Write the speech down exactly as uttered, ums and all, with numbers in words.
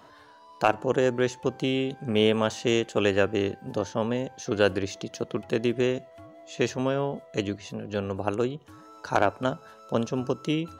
তারপরে বৃহস্পতি মে মাসে চলে যাবে দশমে, সোজা দৃষ্টি চতুর্থে দিবে। সে সময়ও এডুকেশনের জন্য ভালোই, খারাপ না। পঞ্চমপতি